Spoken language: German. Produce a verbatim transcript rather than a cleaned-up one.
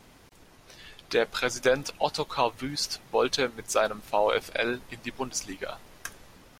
Der Präsident Ottokar Wüst wollte mit seinem VfL in die Bundesliga.